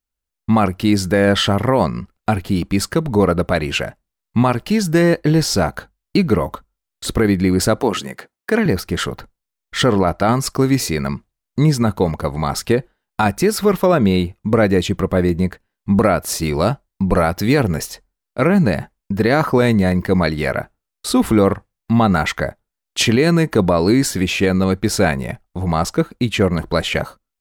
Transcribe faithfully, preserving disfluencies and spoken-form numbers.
Маркиз де Шаррон, архиепископ города Парижа. Маркиз де Лесак, игрок. Справедливый сапожник, королевский шут. Шарлатан с клавесином. Незнакомка в маске. Отец Варфоломей, бродячий проповедник. Брат Сила, брат Верность. Рене, дряхлая нянька Мольера. Суфлер, монашка. Члены кабалы священного писания в масках и черных плащах.